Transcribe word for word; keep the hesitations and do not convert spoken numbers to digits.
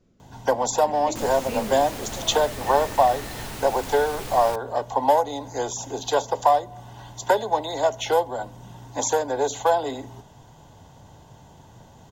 That when someone wants to have an event is to check and verify that what they are, are promoting is, is justified, especially when you have children and saying that it's friendly.